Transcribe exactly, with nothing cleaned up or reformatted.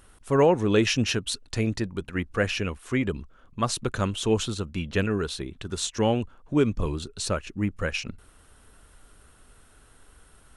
For all relationships tainted with the repression of freedom must become sources of degeneracy to the strong who impose such repression.